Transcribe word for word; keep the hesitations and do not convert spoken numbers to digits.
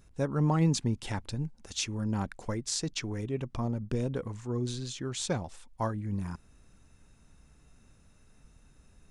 That reminds me, Captain, that you are not quite situated upon a bed of roses yourself, are you now?